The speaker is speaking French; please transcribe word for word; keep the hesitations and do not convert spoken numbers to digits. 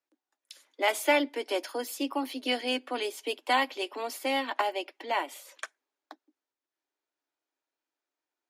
La salle peut être aussi configurée pour les spectacles et concerts avec places.